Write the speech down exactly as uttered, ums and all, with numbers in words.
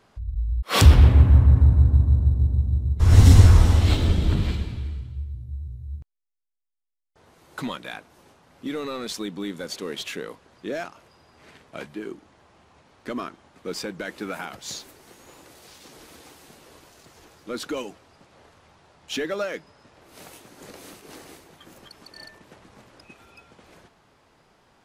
Come on, Dad. You don't honestly believe that story's true? Yeah, I do. Come on, let's head back to the house. Let's go. Shake a leg.